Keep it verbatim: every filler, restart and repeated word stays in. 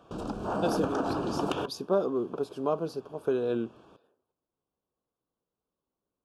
Ah, c'est c'est- c'est- c'est pas. euh, Parce que je me rappelle, cette prof, elle, elle,